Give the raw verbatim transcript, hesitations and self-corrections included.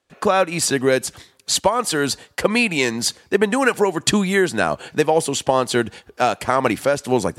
Cloud e-cigarettes sponsors comedians. They've been doing it for over two years now. They've also sponsored uh, comedy festivals like